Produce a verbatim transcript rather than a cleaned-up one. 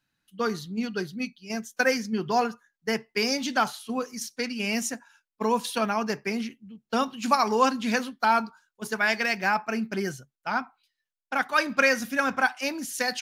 dois mil, dois mil e quinhentos, três mil dólares, depende da sua experiência profissional, depende do tanto de valor e de resultado você vai agregar para a empresa, tá? Para qual empresa, filhão? É para M sete